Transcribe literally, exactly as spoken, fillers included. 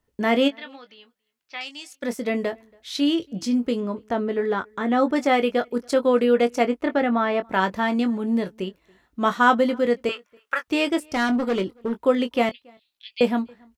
നരേന്ദ്രമോദിയും Chinese president Xi ജിൻപിങ്ങും തമ്മിലുള്ള അനൗപചാരിക ഉച്ചകോടിയുടെ ചരിത്രപരമായ പ്രാധാന്യം മുൻനിർത്തി മഹാബലിപുരത്തെ പ്രത്യേക സ്റ്റാമ്പുകളിൽ ഉൾക്കൊള്ളിക്കാനും അദ്ദേഹം